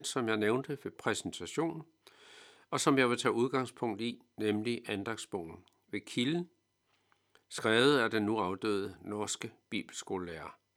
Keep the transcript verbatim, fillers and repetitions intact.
som jeg nævnte ved præsentationen, og som jeg vil tage udgangspunkt i, nemlig andagtsbogen ved kilden, skrevet af den nu afdøde norske bibelskolelærer